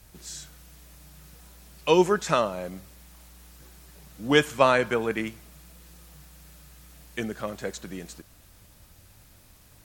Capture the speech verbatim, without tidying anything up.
over time with viability in the context of the institution.